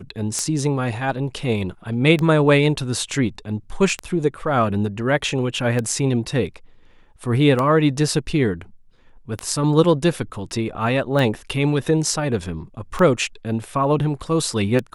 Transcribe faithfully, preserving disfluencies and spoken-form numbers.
and seizing my hat and cane, I made my way into the street and pushed through the crowd in the direction which I had seen him take, for he had already disappeared. With some little difficulty I at length came within sight of him, approached, and followed him closely, yet